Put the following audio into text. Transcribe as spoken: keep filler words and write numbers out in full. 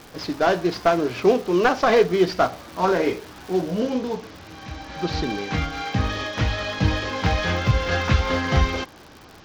Felicidade de estarmos juntos nessa revista. Olha aí, o mundo do cinema.